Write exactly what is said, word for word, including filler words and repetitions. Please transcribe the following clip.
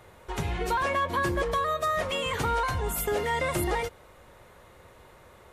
बड़ा भाग पावानी हो सुनर